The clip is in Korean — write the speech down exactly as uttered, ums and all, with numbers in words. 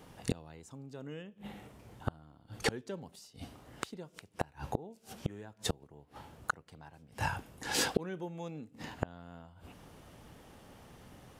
여호와의 성전을 어, 결점 없이 피력했다라고 요약적으로 그렇게 말합니다. 오늘 본문 어,